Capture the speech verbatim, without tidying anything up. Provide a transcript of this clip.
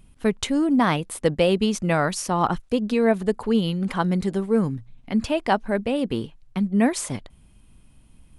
For two nights the baby's nurse saw a figure of the queen come into the room and take up her baby and nurse it.